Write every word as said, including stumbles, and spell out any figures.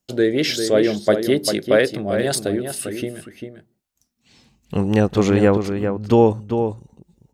Каждая вещь в своем пакете, и поэтому они остаются сухими. У меня тоже, я уже, я до, до